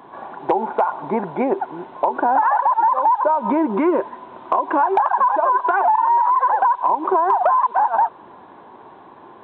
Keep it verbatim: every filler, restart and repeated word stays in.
Don't stop, get it, get it. Okay. Don't stop, get it, get it. Okay. Don't stop, get it, get it. Okay.